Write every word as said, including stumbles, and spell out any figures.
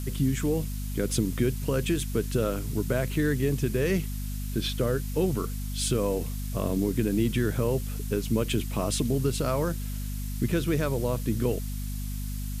Like usual, got some good pledges, but uh, we're back here again today to start over. So um, we're going to need your help as much as possible this hour because we have a lofty goal.